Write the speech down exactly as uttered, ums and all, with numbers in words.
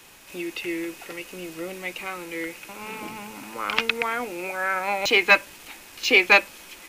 YouTube for making me ruin my calendar. Cheese it. Cheese it.